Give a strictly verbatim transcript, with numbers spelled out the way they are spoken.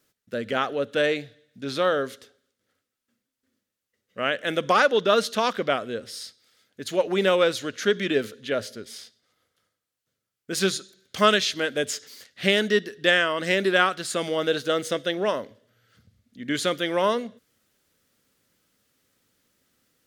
They got what they deserved. Right? And the Bible does talk about this. It's what we know as retributive justice. This is punishment that's handed down, handed out to someone that has done something wrong. You do something wrong,